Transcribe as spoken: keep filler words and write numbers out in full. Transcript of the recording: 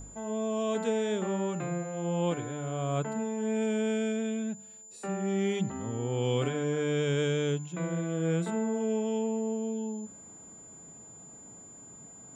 ade onore a te, Signore Gesù.